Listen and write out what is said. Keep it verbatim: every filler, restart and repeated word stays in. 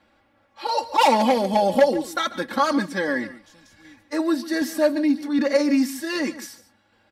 Ho, ho, ho, ho, ho. Stop the commentary. It was just seventy-three to eighty-six.